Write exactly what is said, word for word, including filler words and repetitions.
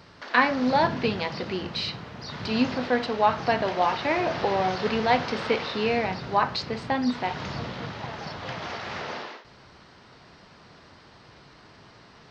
I love being at the beach. Do you prefer to walk by the water, or would you like to sit here and watch the sunset?